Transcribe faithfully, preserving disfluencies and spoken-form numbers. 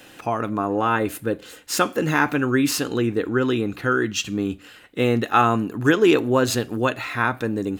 part of my life, but something happened recently that really encouraged me. And um, really, it wasn't what happened that